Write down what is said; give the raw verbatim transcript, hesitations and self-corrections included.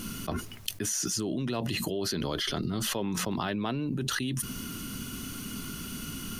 ist so unglaublich groß in Deutschland, ne? Vom, vom Ein-Mann-Betrieb